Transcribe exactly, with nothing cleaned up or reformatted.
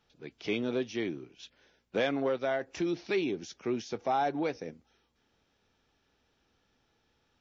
the King of the Jews. Then were there two thieves crucified with him,